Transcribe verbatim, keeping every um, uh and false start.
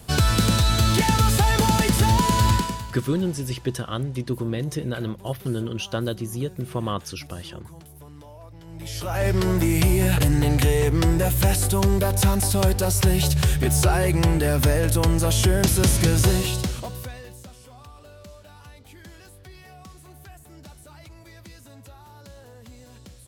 Gewöhnen Sie sich bitte an, die Dokumente in einem offenen und standardisierten Format zu speichern. Die schreiben die hier in den Gräben der Festung, da tanzt heute das Licht. Wir zeigen der Welt unser schönstes Gesicht.